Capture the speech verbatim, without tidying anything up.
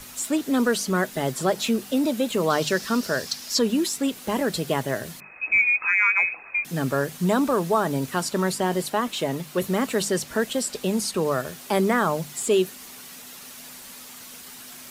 Sleep Number smart beds let you individualize your comfort, so you sleep better together. Number, number one in customer satisfaction with mattresses purchased in-store. And now, save